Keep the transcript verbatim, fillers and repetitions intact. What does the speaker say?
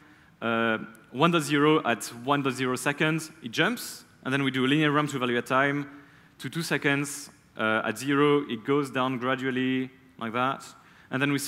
uh, one point zero at one point zero seconds, it jumps, and then we do a linear ramp to evaluate time. To two seconds, uh, at zero, it goes down gradually like that. And then we